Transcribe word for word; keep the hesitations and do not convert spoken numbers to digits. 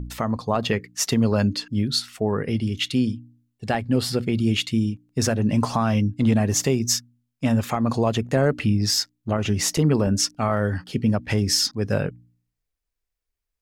pharmacologic stimulant use for A D H D. The diagnosis of A D H D is at an incline in the United States, and the pharmacologic therapies, largely stimulants, are keeping up pace with it.